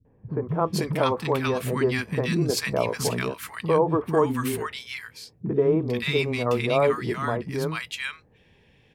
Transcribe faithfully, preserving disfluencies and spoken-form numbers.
It's in Compton, it's in Compton California, California, and in San Dimas, California, California, for over forty, for over forty years. years. Today, maintaining, Today, maintaining our yard, our yard is my gym. Is my gym.